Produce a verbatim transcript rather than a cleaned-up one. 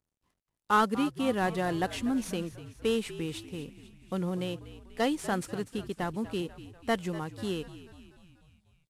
آگرے کے راجہ لکشمن سنگھ پیش پیش تھے، انہوں نے کئی سنسکرت کی کتابوں کے ترجمہ کیے۔